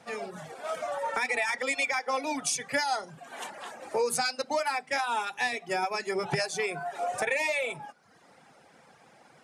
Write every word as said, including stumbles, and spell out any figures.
Magari la clinica Colucci, usando buona ca, eh, voglio per piacere. Tre.